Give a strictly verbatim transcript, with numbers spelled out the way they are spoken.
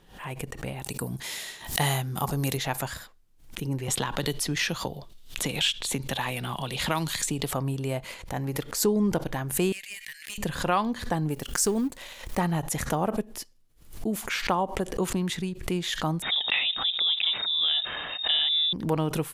eigenen Beerdigung. Ähm, aber mir ist einfach irgendwie das Leben dazwischen gekommen. Zuerst sind der Reihe nach alle krank in der Familie, dann wieder gesund, aber dann Ferien, dann wieder krank, dann wieder gesund. Dann hat sich die Arbeit aufgestapelt auf meinem Schreibtisch, ganz wo noch darauf